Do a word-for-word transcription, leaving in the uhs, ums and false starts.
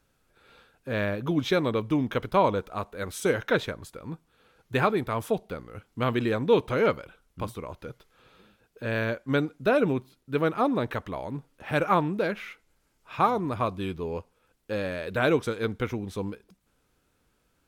eh, godkännande av domkapitalet att en söka tjänsten. Det hade inte han fått ännu, men han ville ändå ta över pastoratet. Eh, men däremot, det var en annan kaplan, herr Anders, han hade ju då, eh, det här är också en person som